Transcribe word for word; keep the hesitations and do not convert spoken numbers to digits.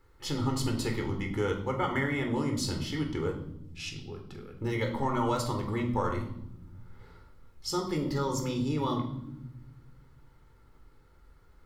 Huntsman ticket would be good. What about Marianne Williamson? She would do it. She would do it. And then you got Cornel West on the Green Party. Something tells me he won't.